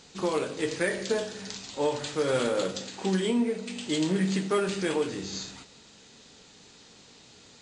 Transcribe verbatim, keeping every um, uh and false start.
called effect of uh, cooling in multiple sclerosis.